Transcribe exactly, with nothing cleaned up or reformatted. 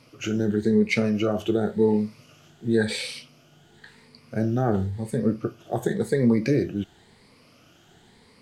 and everything would change after that. Well, yes and no. I think we. I think the thing we did was